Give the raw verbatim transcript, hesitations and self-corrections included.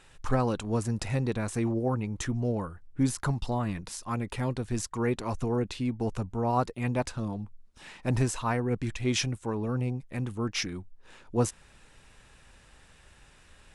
Prelate was intended as a warning to more, whose compliance, on account of his great authority both abroad and at home, and his high reputation for learning and virtue, was